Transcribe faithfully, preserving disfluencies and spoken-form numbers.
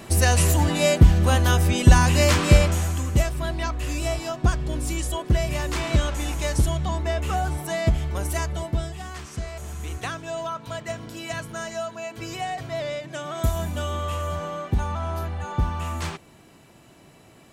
C'est soulier when I feel la régner. Tout des femmes y a crié yo pas contre si son player mieux en pile question tombé posé. Moi c'est tombe enragé. Mesdames yo a madame qui est nan yo moi bien mais non non.